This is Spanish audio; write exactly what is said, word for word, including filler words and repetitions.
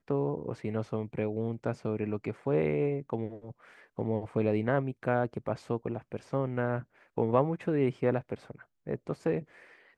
o si no son preguntas sobre lo que fue, cómo, cómo fue la dinámica, qué pasó con las personas, como va mucho dirigida a las personas. Entonces,